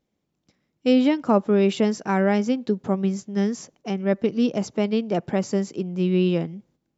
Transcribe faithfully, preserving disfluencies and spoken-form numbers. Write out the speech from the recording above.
Asian corporations are rising to prominence and rapidly expanding their presence in the region